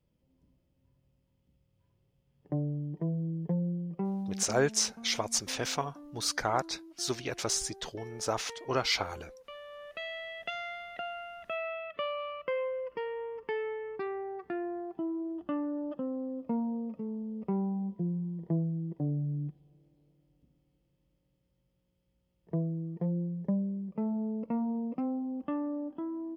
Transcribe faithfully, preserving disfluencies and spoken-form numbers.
Mit Salz, schwarzem Pfeffer, Muskat sowie etwas Zitronensaft oder Schale.